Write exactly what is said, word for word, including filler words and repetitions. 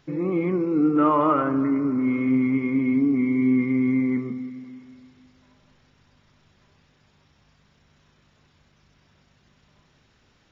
عليم.